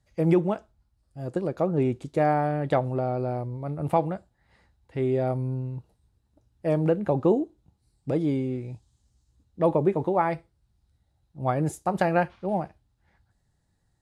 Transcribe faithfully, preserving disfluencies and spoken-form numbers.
em Dung á, à, tức là có người cha chồng là là anh anh Phong đó, thì um, em đến cầu cứu, bởi vì đâu còn biết cầu cứu ai ngoài anh Tám Sang ra, đúng không ạ?